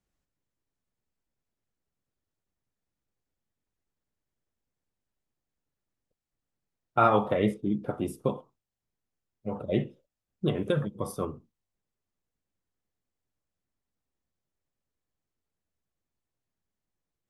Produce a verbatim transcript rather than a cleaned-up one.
Ah, ok, sì, capisco. Ok. Niente, posso...